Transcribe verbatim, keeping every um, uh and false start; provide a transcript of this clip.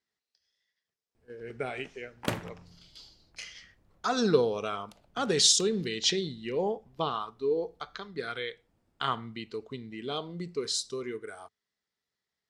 Eh, dai, è andata. Allora, adesso invece io vado a cambiare ambito, quindi l'ambito è storiografico.